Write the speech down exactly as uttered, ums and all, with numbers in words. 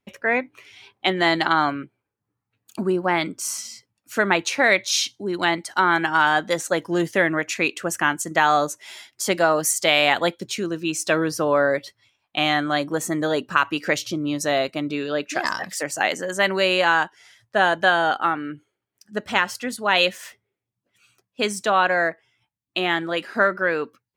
eighth grade. And then um, we went, for my church, we went on uh, this like Lutheran retreat to Wisconsin Dells to go stay at like the Chula Vista Resort and like listen to like poppy Christian music and do like trust yeah. exercises. And we, uh, the, the, um, the pastor's wife, his daughter, and like her group